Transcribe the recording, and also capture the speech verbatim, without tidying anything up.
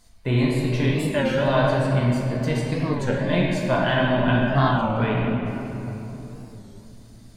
The institute specializes in statistical techniques for animal and plant breeding.